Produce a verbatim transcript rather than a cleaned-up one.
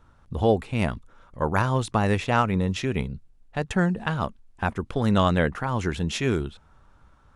The whole camp, aroused by the shouting and shooting, had turned out after pulling on their trousers and shoes.